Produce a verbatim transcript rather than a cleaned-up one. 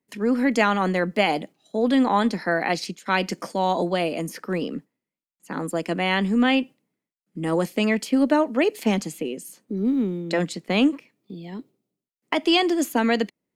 threw her down on their bed, holding on to her as she tried to claw away and scream. Sounds like a man who might know a thing or two about rape fantasies. Mm. Don't you think? Yeah. At the end of the summer, the